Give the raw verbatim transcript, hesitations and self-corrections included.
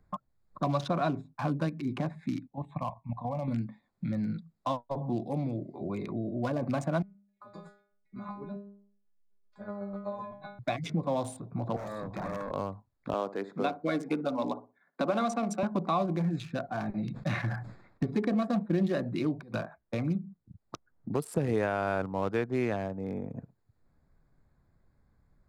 خمستاشر ألف هل ده يكفي أسرة مكونة من من أب وأم و- وولد مثلا كطفل؟ معقولة؟ آه، بعيش متوسط متوسط يعني. اه اه اه تعيش لا كويس. كويس جدا والله. طب أنا مثلا صحيح كنت عاوز أجهز الشقة يعني تفتكر مثلا في رينج قد إيه وكده فاهمني؟ بص هي المواضيع دي يعني